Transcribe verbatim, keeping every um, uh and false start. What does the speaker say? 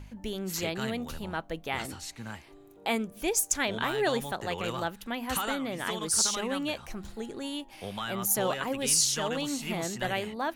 being genuine came up again. And this time, I really felt like I loved my husband, and I was showing it completely. And so I was showing him that I loved